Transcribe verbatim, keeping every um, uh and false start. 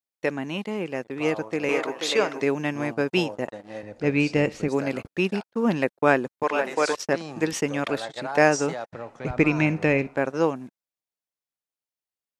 De manera él advierte la irrupción de una nueva vida, la vida según el Espíritu, en la cual, por la fuerza del Señor resucitado, experimenta el perdón.